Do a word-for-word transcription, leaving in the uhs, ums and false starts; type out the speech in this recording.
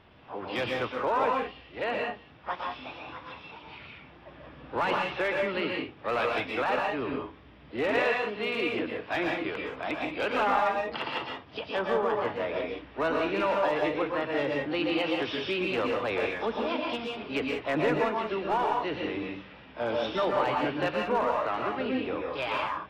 Oh, yes, of course. Yes. Why, certainly. Well, I'd be glad to. Yes, indeed. Thank you. Thank you. Good night. Uh, who was it, Berger? Well, you know, uh, it was that uh, Lady Esther studio player. Oh, yes, yes. Yes, and they're going to do Walt Disney's uh, Snow White and the Seven Dwarfs on the radio. Yeah.